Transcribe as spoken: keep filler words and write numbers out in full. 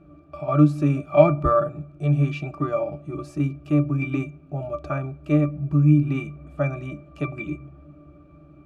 How to say outburn in Haitian Creole? You will say que brûler. One more time, que brûler. Finally, que brûler.